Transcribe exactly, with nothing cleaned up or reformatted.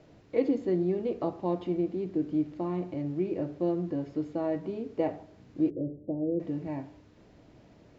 it is a unique opportunity to define and reaffirm the society that we aspire to have